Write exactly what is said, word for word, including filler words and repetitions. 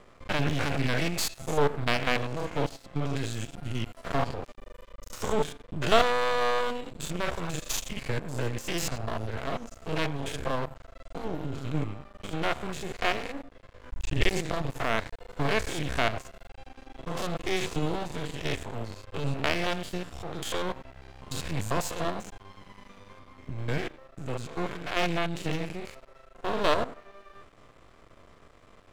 En hierin wordt mij eigenlijk nog wat is die kabel. Goed, dan zullen we eens stiekem, we hebben deze aan de andere kant, dan hebben we ze al doen. Zullen we eens even kijken? Als je deze kant de vraag correct ingaat, dan kan het eerst doen dat je even ons een mijlandje, god of zo, dat is geen vasteland. Nee, dat is ook een eilandje denk ik. Hallo?